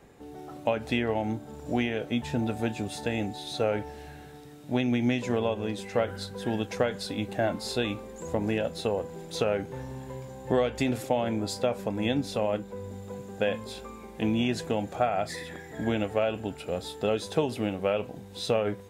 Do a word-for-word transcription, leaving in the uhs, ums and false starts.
idea on where each individual stands. So when we measure a lot of these traits, it's all the traits that you can't see from the outside. So we're identifying the stuff on the inside that in years gone past weren't available to us. Those tools weren't available. So